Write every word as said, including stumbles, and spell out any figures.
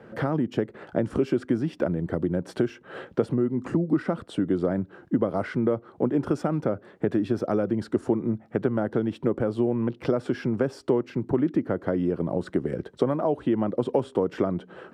Karliczek ein frisches Gesicht an den Kabinettstisch. Das mögen kluge Schachzüge sein. Überraschender und interessanter hätte ich es allerdings gefunden, hätte Merkel nicht nur Personen mit klassischen westdeutschen Politikerkarrieren ausgewählt, sondern auch jemand aus Ostdeutschland,